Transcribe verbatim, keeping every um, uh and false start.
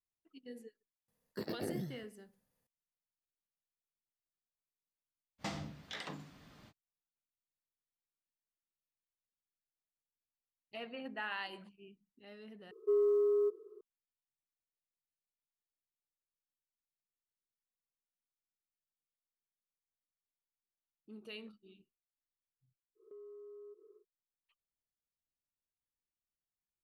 certeza. Com certeza. É verdade. É verdade. Entendi.